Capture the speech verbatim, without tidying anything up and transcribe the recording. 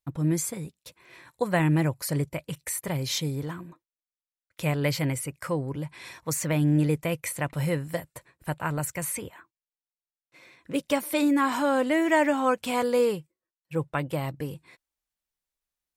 på musik och värmer också lite extra i kylan. Kelle känner sig cool och svänger lite extra på huvudet för att alla ska se. Vilka fina hörlurar du har, Kelly, ropar Gabby.